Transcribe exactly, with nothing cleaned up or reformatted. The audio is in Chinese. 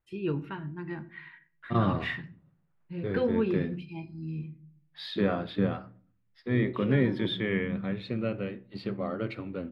鸡油饭那个很好嗯，吃，对，对购物也很对对，便宜。是呀是呀，所以国内就是还是现在的一些玩儿的成本。